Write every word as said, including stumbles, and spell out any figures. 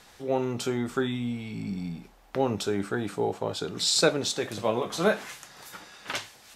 one, two, three, one, two, three, four, five, six, seven stickers by the looks of it.